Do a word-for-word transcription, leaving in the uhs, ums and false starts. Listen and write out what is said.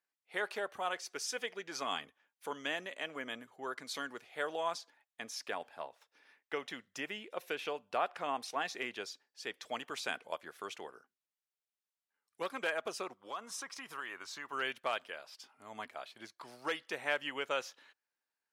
Hair care products specifically designed for men and women who are concerned with hair loss and scalp health. Go to diviofficial.com slash Aegis. Save twenty percent off your first order. Welcome to episode one sixty-three of the Super Age Podcast. Oh my gosh, it is great to have you with us.